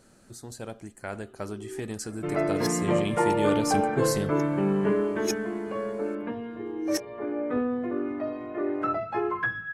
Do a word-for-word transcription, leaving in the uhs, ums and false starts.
A redução será aplicada caso a diferença detectada seja inferior a cinco por cento.